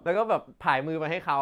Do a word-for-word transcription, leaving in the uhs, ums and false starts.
แล้วก็แบบถ่ายมือไปให้เขา